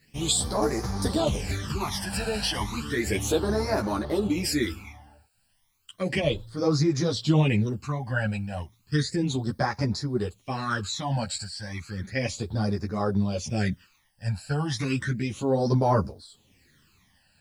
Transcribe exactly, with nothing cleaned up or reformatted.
We started together. Watch the Today Show weekdays at seven a.m. on N B C. Okay, for those of you just joining, little programming note. Pistons, we'll get back into it at five. So much to say. Fantastic night at the Garden last night. And Thursday could be for all the marbles.